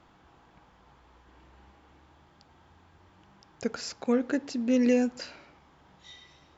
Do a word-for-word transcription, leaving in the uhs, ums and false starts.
так сколько тебе лет